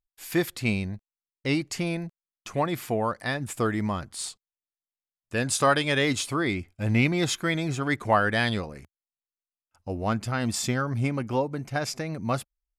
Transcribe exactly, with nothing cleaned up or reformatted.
fifteen, eighteen, twenty-four, and thirty months. Then starting at age three, anemia screenings are required annually. A one-time serum hemoglobin testing must